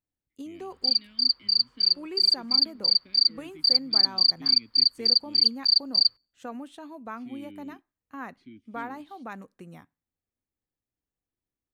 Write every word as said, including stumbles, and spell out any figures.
ᱤᱧ ᱫᱚ ᱯᱩᱞᱤᱥ ᱥᱟᱢᱟᱝ ᱨᱮᱫᱚ ᱵᱟᱹᱧ ᱥᱮᱱ ᱵᱟᱲᱟ ᱟᱠᱟᱱᱟ᱾ ᱥᱮᱨᱚᱠᱚᱢ ᱤᱧᱟᱹᱜ ᱠᱳᱱᱳ ᱥᱚᱢᱚᱥᱥᱟ ᱦᱚᱸ ᱵᱟᱝ ᱦᱩᱭ ᱟᱠᱟᱱᱟ ᱟᱨ ᱵᱟᱲᱟᱭ ᱦᱚᱸ ᱵᱟᱹᱱᱩᱜ ᱛᱤᱧᱟ᱾